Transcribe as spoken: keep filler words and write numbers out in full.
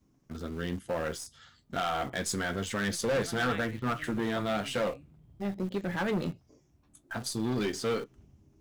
Amazon rainforest. Um, and Samantha's joining us today. Samantha, thank you so much for being on the show. Yeah, thank you for having me. Absolutely. So